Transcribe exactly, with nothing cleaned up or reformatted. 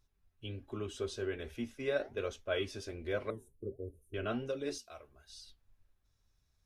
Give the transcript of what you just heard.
Incluso se beneficia de los países en guerra proporcionándoles armas.